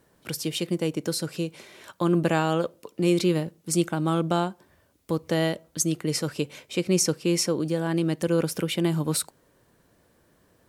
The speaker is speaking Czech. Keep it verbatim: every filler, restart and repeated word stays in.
Prostě všechny tady tyto sochy on bral, nejdříve vznikla malba, poté vznikly sochy. Všechny sochy jsou udělány metodou roztroušeného vosku.